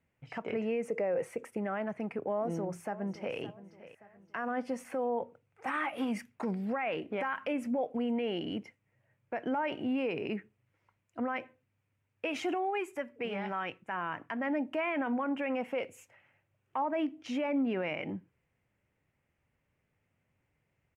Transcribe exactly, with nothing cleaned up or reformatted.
a couple of years ago at sixty-nine, I think it was, mm. or seventy. And I just thought, that is great. Yeah. That is what we need. But like you, I'm like, it should always have been yeah. like that. And then again, I'm wondering if it's, are they genuine?